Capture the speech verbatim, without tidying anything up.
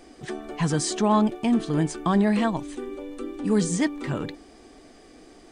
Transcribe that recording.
has a strong influence on your health. Your zip code